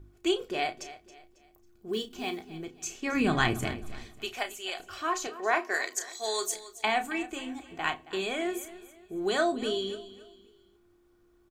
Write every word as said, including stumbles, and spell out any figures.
think it, we can materialize it, because the Akashic Records holds everything that is, will be,